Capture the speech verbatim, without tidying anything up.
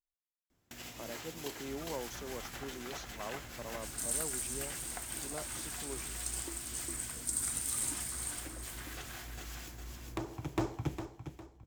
Per aquest motiu el seu estudi és clau per a la pedagogia i la psicologia.